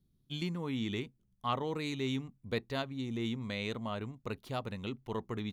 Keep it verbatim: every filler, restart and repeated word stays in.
ഇല്ലിനോയിയിലെ അറോറയിലെയും ബറ്റാവിയയിലെയും മേയർമാരും പ്രഖ്യാപനങ്ങൾ പുറപ്പെടുവി